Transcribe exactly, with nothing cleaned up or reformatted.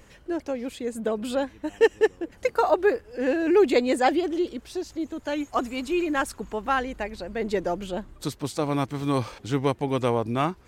No to już jest dobrze. Tylko oby ludzie nie zawiedli i przyszli tutaj, odwiedzili nas, kupowali, także będzie dobrze. To jest podstawa na pewno, żeby była pogoda ładna.